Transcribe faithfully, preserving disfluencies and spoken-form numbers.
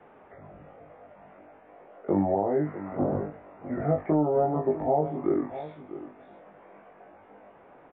In life, you have to remember the positives.